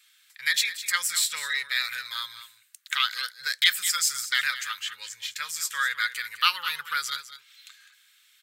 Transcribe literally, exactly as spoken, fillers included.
And then she tells this story about her mum. The emphasis is about how drunk she was, and she tells this story about getting a ballerina present.